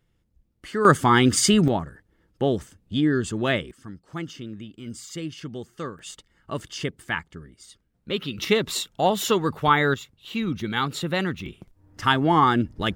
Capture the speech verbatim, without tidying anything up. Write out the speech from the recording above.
Purifying seawater, both years away from quenching the insatiable thirst of chip factories. Making chips also requires huge amounts of energy. Taiwan, like